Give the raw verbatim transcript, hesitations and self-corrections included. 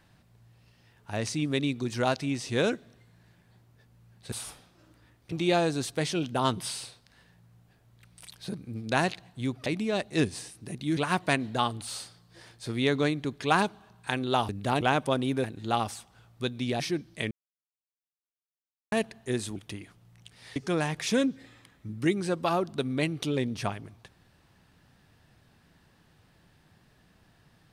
I see many Gujaratis here. So India is a special dance. So that you, idea is that you clap and dance. So we are going to clap and laugh. Clap on either and laugh. But the action and that is to you. Physical action brings about the mental enjoyment.